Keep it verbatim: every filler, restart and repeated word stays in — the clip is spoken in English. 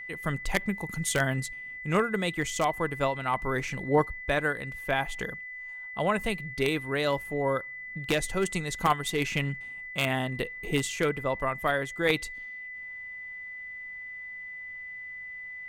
from technical concerns in order to make your software development operation work better and faster. I want to thank Dave Rael for guest hosting this conversation, and his show Developer on Fire is great.